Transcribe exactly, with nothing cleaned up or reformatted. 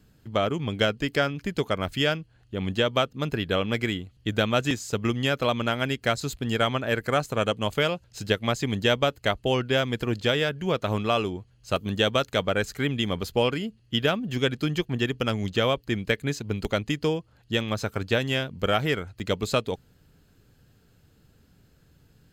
baru menggantikan Tito Karnavian yang menjabat Menteri Dalam Negeri. Idham Aziz sebelumnya telah menangani kasus penyiraman air keras terhadap novel sejak masih menjabat Kapolda Metro Jaya dua tahun lalu. Saat menjabat Kabarreskrim di Mabes Polri, Idham juga ditunjuk menjadi penanggung jawab tim teknis bentukan Tito yang masa kerjanya berakhir tiga puluh satu Oktober.